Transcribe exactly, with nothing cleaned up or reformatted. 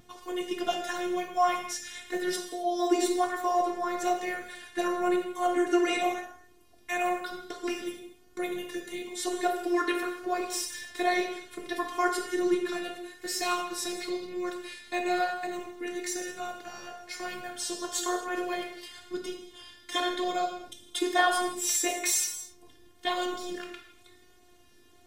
But when you think about Italian white wines, that there's all these wonderful other wines out there that are running under the radar and are completely bringing it to the table. So we've got four different whites today from different parts of Italy, kind of the south, the central, the north, and uh, and I'm really excited about uh, trying them. So let's start right away with the Cannondora two thousand six Valentina.